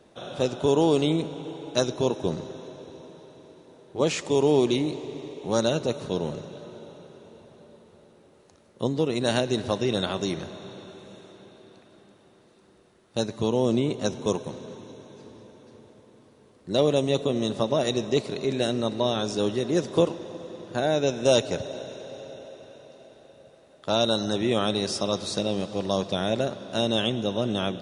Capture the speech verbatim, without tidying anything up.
فاذكروني أذكركم واشكروا لي ولا تكفرون. انظر إلى هذه الفضيلة العظيمة، فاذكروني أذكركم. لو لم يكن من فضائل الذكر إلا أن الله عز وجل يذكر هذا الذاكر. قال النبي عليه الصلاة والسلام، يقول الله تعالى: أنا عند ظن عبدي